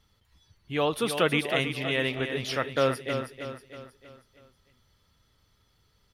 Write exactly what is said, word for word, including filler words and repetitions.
He also studied engineering with instructors in